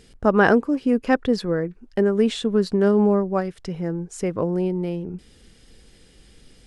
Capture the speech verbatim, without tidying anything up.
But my Uncle Hugh kept his word, and Alicia was no more wife to him, save only in name.